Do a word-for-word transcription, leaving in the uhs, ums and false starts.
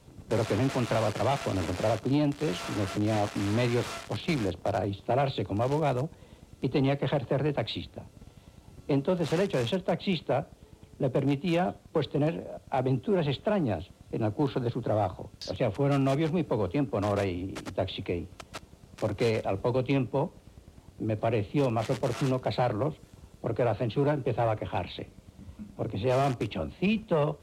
pero que no encontraba trabajo, no encontraba clientes, no tenía medios posibles para instalarse como abogado y tenía que ejercer de taxista. Entonces el hecho de ser taxista le permitía pues tener aventuras extrañas en el curso de su trabajo. O sea, fueron novios muy poco tiempo, Nora y, y Taxi Key, porque al poco tiempo me pareció más oportuno casarlos porque la censura empezaba a quejarse, porque se llamaban Pichoncito,